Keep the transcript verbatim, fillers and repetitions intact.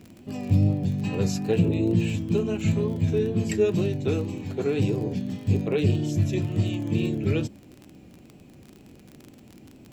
Расскажи, что нашел ты в забытом краю, и про истинный мир.